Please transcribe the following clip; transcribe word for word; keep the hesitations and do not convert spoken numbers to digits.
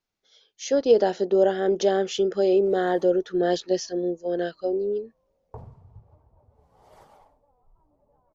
شد یه دفعه دور هم جمع شیم پای این مردا رو تو مجلسمون وا نکنیم؟